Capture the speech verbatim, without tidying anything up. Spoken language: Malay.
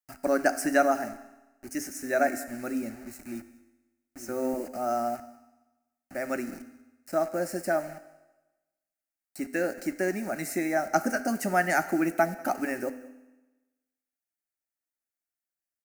produk sejarah kan, which is sejarah is memory kan basically. So uh, memory. So aku rasa macam kita kita ni manusia yang aku tak tahu macam mana aku boleh tangkap benda tu.